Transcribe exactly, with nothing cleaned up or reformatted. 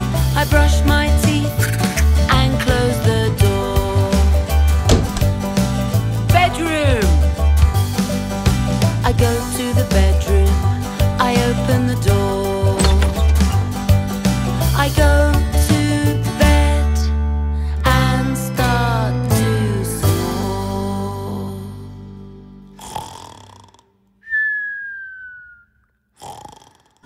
I brush my teeth and close the door. Bedroom. I go to the bedroom, I open the door. I go to bed and start to snore.